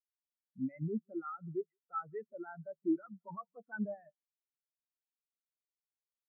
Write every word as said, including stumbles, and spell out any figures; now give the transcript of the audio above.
ਮੈਨੂੰ ਸਲਾਦ ਵਿੱਚ ਤਾਜ਼ੇ ਸਲਾਦ ਦਾ ਚੂਰਾ ਬਹੁਤ ਪਸੰਦ ਹੈ।